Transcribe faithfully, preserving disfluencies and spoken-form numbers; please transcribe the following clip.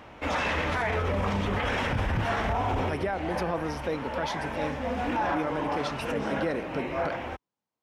Like, yeah, mental health is a thing, depression's a thing, you know, medication's a thing, I get it, but, but